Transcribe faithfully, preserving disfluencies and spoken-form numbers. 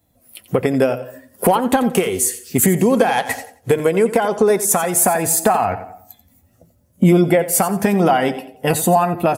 But in the quantum case, if you do that, then when you calculate psi psi star, you'll get something like S one plus